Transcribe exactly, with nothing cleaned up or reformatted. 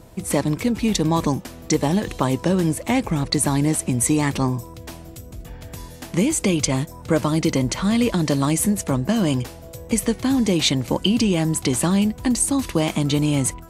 seven computer model, developed by Boeing's aircraft designers in Seattle. This data, provided entirely under license from Boeing, is the foundation for E D M's design and software engineers